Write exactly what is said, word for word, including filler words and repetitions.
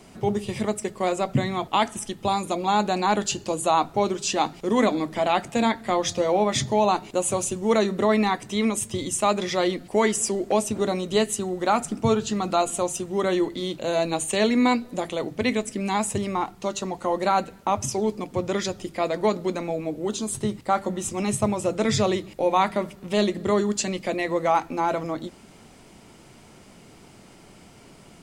Republike Hrvatske koja zapravo ima akcijski plan za mlade, naročito za područja ruralnog karaktera, kao što je ova škola, da se osiguraju brojne aktivnosti i sadržaji koji su osigurani djeci u gradskim područjima, da se osiguraju i e, na selima, dakle u prigradskim naseljima. To ćemo kao grad apsolutno podržati kada god budemo u mogućnosti, kako bismo ne samo zadržali ovakav velik broj učenika, nego ga naravno i